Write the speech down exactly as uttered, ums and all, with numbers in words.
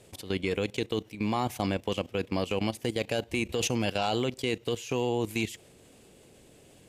αυτόν τον καιρό και το ότι μάθαμε πώς να προετοιμαζόμαστε για κάτι τόσο μεγάλο και τόσο δύσκολο.